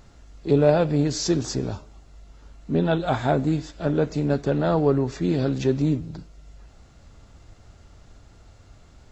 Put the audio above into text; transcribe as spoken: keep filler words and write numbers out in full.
إلى هذه السلسلة من الأحاديث التي نتناول فيها الجديد